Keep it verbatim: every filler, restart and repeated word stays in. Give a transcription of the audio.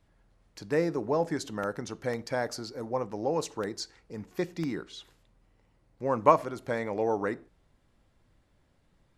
Today, the wealthiest Americans are paying taxes at one of the lowest rates in fifty years. Warren Buffett is paying a lower rate